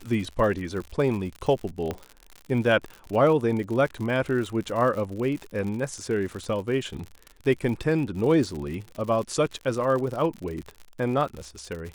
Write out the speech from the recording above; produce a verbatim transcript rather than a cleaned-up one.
These parties are plainly culpable, in that, while they neglect matters which are of weight and necessary for salvation, they contend noisily about such as are without weight and not necessary.